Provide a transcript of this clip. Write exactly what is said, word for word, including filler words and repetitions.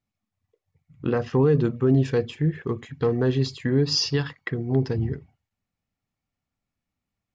La forêt de Bonifatu occupe un majestueux cirque montagneux.